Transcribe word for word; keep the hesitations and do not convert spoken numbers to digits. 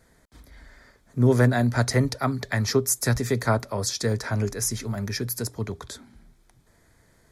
Nur wenn ein Patentamt ein Schutzzertifikat ausstellt, handelt es sich um ein geschütztes Produkt.